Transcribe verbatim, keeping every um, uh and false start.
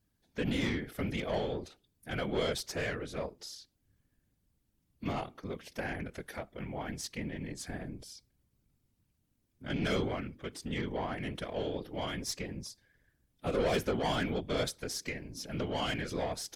The new from the old, and a worse tear results. Mark looked down at the cup and wineskin in his hands. And no one puts new wine into old wineskins, otherwise the wine will burst the skins, and the wine is lost,